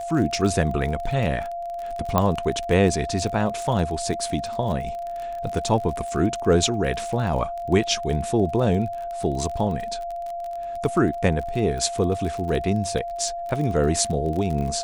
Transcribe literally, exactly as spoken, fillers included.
fruit resembling a pear. The plant which bears it is about five or six feet high. At the top of the fruit grows a red flower, which, when full blown, falls upon it. The fruit then appears full of little red insects, having very small wings,